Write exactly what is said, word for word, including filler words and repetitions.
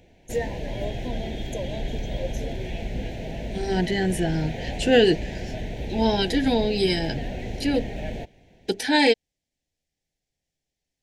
这样的，然后他们走上去调解。啊，这样子啊，就是哇，这种也就不太